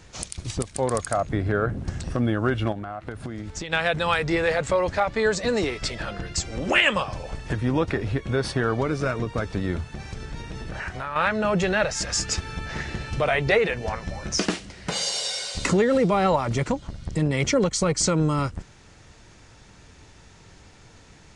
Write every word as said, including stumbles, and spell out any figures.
This is a photocopy here from the original map. If we see, and I had no idea they had photocopiers in the eighteen hundreds. Whammo! If you look at he this here, what does that look like to you? Now, I'm no geneticist, but I dated one once. Clearly biological in nature. Looks like some uh,